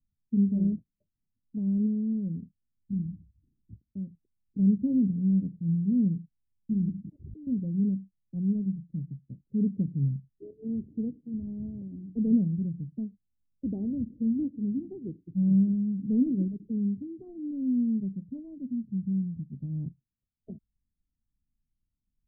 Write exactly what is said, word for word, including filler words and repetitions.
근데 음. 나는 음. 어, 남편을 만나게 되면은 음. 사람을 너무나 만나고 싶어 했었어. 돌이켜 보면. 오, 그랬구나. 어, 너는 안 그랬었어? 어, 나는 전혀 그런 생각이 없었어. 어, 너는 원래 좀 혼자 있는 걸 더 편하게 생각하는 사람인가 보다.